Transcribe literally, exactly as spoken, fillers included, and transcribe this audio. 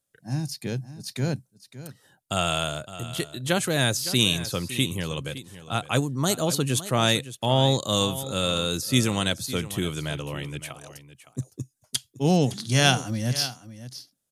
That's good. That's good. That's good. Uh, uh, J- Joshua asked scene, so I'm cheating here a little bit. Uh, I would might also just try all of uh, season one, episode two of The Mandalorian, The Child. Oh yeah, I mean that's. I mean that's.